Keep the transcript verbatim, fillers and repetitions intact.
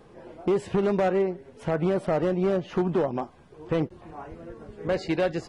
इस फिल्म बारे साडियां सारियां दियां शुभ दुआवां। Thank you. मैं शीरा